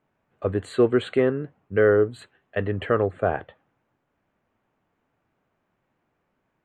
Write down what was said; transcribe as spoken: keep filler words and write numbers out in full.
of its silver skin, nerves, and internal fat.